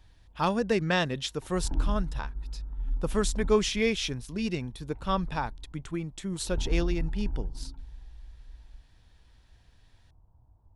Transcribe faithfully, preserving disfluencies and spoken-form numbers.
How had they managed the first contact, the first negotiations leading to the compact between two such alien peoples?